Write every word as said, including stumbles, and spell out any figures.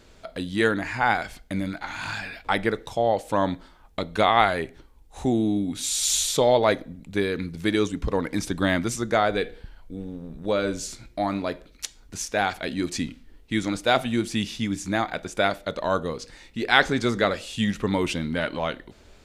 a year and a half, and then I, I get a call from a guy who saw like the, the videos we put on Instagram. This is a guy that was on like the staff at U of T. He was on the staff at U of T. He was now at the staff at the Argos. He actually just got a huge promotion that like